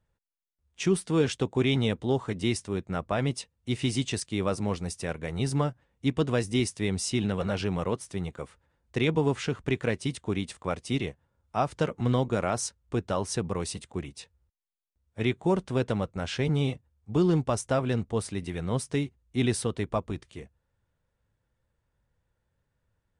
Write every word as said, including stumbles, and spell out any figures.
Чувствуя, что курение плохо действует на память и физические возможности организма, и под воздействием сильного нажима родственников, требовавших прекратить курить в квартире, автор много раз пытался бросить курить. Рекорд в этом отношении был им поставлен после девяностой или сотой попытки.